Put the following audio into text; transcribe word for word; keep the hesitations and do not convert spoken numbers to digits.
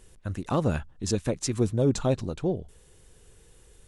and the other is effective with no title at all.